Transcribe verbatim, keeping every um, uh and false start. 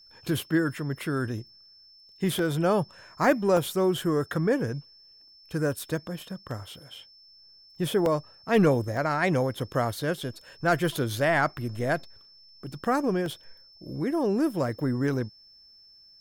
to spiritual maturity. He says, no, I bless those who are committed to that step-by-step process. You say, well, I know that. I know it's a process. It's not just a zap you get. But the problem is, we don't live like we really